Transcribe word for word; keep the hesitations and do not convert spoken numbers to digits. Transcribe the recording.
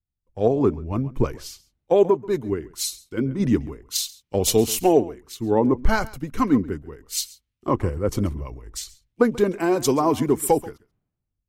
All in one place. All the big wigs, then medium wigs. Also small wigs who are on the path to becoming big wigs. Okay, that's enough about wigs. LinkedIn ads allows you to focus.